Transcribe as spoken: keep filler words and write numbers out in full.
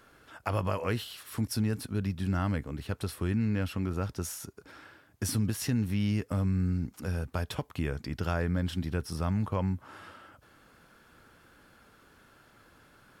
Aber bei euch funktioniert es über die Dynamik. Und ich habe das vorhin ja schon gesagt, das ist so ein bisschen wie ähm, äh, bei Top Gear, die drei Menschen, die da zusammenkommen.